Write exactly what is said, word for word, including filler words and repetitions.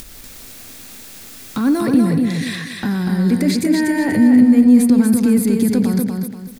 Ano, ano. Litevština není slovanský jazyk, je to baltský.